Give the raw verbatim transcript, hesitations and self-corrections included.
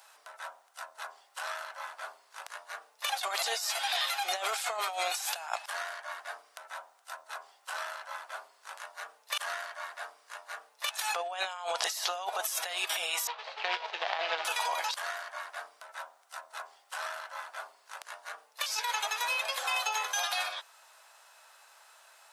Tortoise never for a moment stop. But went on with a slow but steady pace straight to the end of the course.